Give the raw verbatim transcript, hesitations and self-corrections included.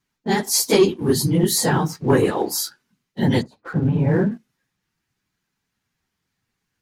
That state was New South Wales, and its premier